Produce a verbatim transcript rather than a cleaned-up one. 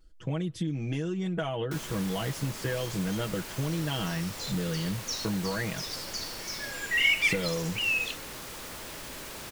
twenty-two million dollars from license sales and another twenty-nine million dollars from grants. So